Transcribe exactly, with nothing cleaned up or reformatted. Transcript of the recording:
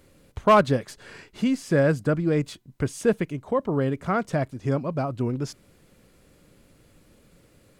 projects. He says W H Pacific Incorporated contacted him about doing this.